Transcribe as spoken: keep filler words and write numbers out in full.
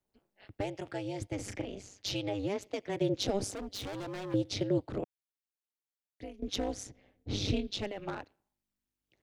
Pentru că este scris, cine este credincios în cele mai mici lucruri, credincios și în cele mari.